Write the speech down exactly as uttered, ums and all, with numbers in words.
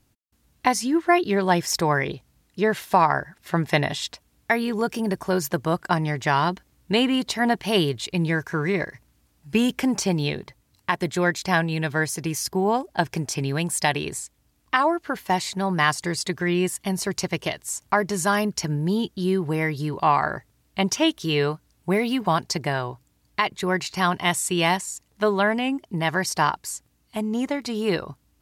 As you write your life story, you're far from finished. Are you looking to close the book on your job? Maybe turn a page in your career? Be continued at the Georgetown University School of Continuing Studies. Our professional master's degrees and certificates are designed to meet you where you are and take you where you want to go. At Georgetown S C S, the learning never stops, and neither do you.